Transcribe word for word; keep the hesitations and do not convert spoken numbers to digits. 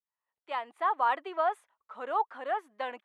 त्यांचा वाढदिवस खरोखरच दणक्यात